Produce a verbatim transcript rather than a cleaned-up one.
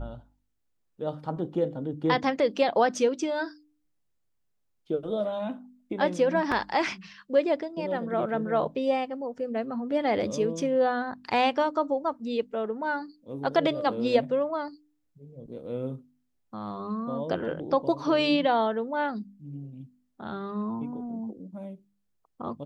À, được, Thám Tử Kiên, Thám Tử Kiên. À, Thám Tử Kiên. Ủa, chiếu chưa? Chiếu rồi mà. Ờ, chiếu rồi hả? Ê, bữa giờ cứ nghe rầm rộ rầm rộ Pia cái bộ phim đấy mà không biết là đã chiếu ừ. chưa. À, có có Vũ Ngọc Diệp rồi đúng không? Ừ, ờ, có Đinh Ngọc ừ. Diệp đúng không? Ừ. Ờ, có, có, có Tô Quốc Huy rồi đúng không? Ừ. Ờ. Cũng, cũng hay.